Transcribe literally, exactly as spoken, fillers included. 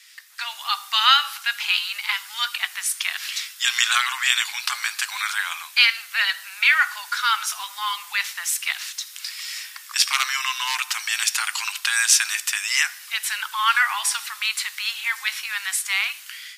Go above the pain and look at this gift. Y el milagro viene juntamente con el regalo. And the miracle comes along with this gift. Es para mí un honor también estar con ustedes en este día. It's an honor also for me to be here with you in this day.